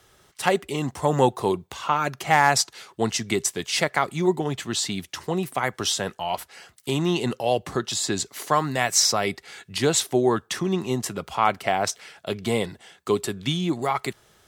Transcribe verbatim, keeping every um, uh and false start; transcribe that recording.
Type in promo code podcast. Once you get to the checkout, you are going to receive twenty-five percent off any and all purchases from that site just for tuning into the podcast. Again, go to the Rocket.